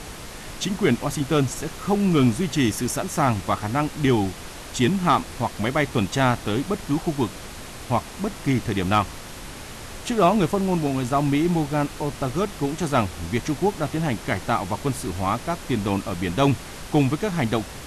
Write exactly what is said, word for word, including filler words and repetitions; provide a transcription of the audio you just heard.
Chính quyền Washington sẽ không ngừng duy trì sự sẵn sàng và khả năng điều chiến hạm hoặc máy bay tuần tra tới bất cứ khu vực hoặc bất kỳ thời điểm nào. Trước đó, người phát ngôn Bộ Ngoại giao Mỹ Morgan Ortagus cũng cho rằng việc Trung Quốc đang tiến hành cải tạo và quân sự hóa các tiền đồn ở Biển Đông cùng với các hành động